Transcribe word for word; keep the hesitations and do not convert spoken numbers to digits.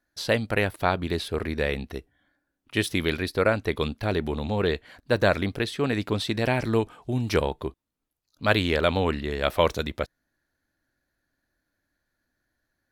sempre affabile e sorridente. Gestiva il ristorante con tale buon umore da dar l'impressione di considerarlo un gioco. Maria, la moglie, a forza di